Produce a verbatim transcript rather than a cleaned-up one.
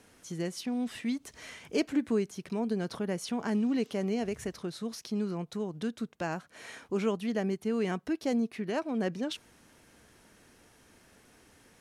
fuite, et plus poétiquement de notre relation à nous les Canets avec cette ressource qui nous entoure de toutes parts. Aujourd'hui, la météo est un peu caniculaire, on a bien